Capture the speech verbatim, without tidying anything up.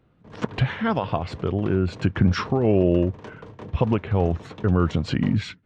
To have a hospital is to control public health emergencies.